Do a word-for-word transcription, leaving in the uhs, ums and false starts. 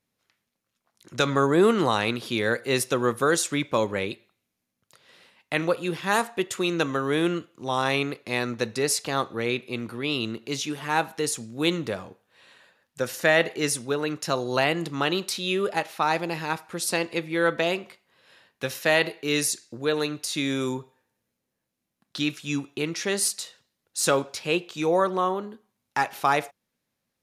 The maroon line here is the reverse repo rate. And what you have between the maroon line and the discount rate in green is you have this window. The Fed is willing to lend money to you at five point five percent if you're a bank. The Fed is willing to give you interest. So take your loan at five